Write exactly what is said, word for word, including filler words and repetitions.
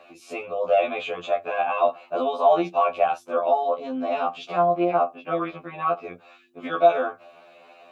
single day. Make sure to check that out. As well as all these podcasts. They're all in the app. Just download the app. There's no reason for you not to. If you're a better